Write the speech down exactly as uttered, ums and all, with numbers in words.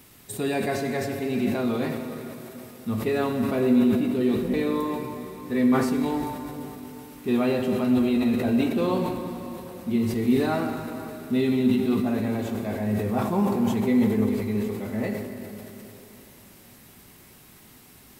Esto ya casi casi finiquitado, ¿eh? Nos queda un par de minutitos, yo creo, tres máximo, que vaya chupando bien el caldito y enseguida medio minutito para que haga el socacanet debajo, que no se queme, pero que se quede el socacanet.